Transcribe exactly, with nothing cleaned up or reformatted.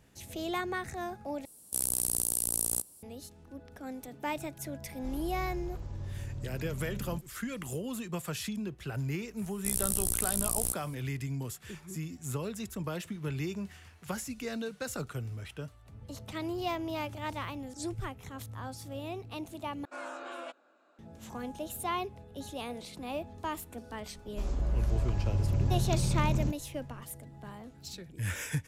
ich Fehler mache oder nicht gut konnte, weiter zu trainieren. Ja, der Weltraum führt Rose über verschiedene Planeten, wo sie dann so kleine Aufgaben erledigen muss. Mhm. Sie soll sich zum Beispiel überlegen, was sie gerne besser können möchte. Ich kann hier mir gerade eine Superkraft auswählen. Entweder freundlich sein, ich lerne schnell Basketball spielen. Und wofür entscheidest du dich? Ich entscheide mich für Basketball. Schön.